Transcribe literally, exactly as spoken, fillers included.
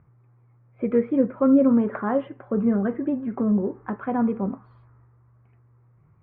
C'est aussi le premier long métrage produit en République du Congo après l'indépendance.